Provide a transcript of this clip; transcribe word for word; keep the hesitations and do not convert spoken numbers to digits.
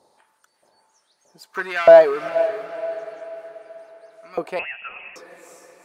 It's pretty alright with me. I'm okay.